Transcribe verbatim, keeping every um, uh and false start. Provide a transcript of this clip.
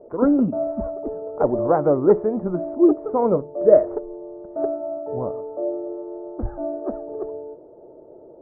Three. I would rather listen to the sweet song of death. What?